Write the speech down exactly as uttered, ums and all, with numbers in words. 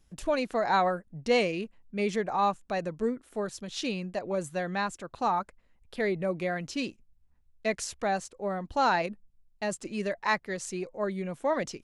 A twenty-four hour day, measured off by the brute force machine that was their master clock, carried no guarantee, expressed or implied, as to either accuracy or uniformity.